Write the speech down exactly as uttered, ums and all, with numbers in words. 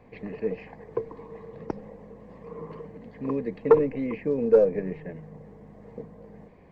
Smooth the kindling Yeshua da Kedishan.